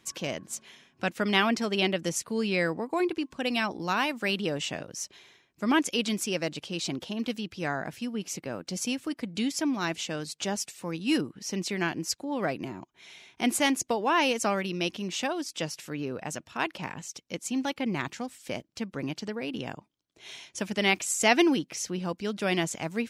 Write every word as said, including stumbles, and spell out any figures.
kids. But from now until the end of the school year, we're going to be putting out live radio shows. Vermont's Agency of Education came to V P R a few weeks ago to see if we could do some live shows just for you, since you're not in school right now. And since But Why is already making shows just for you as a podcast, it seemed like a natural fit to bring it to the radio. So for the next seven weeks, we hope you'll join us every